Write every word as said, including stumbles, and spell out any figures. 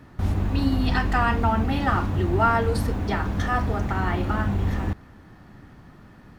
มีอาการนอนไม่หลับหรือว่ารู้สึกอยากฆ่าตัวตายบ้างไหมคะ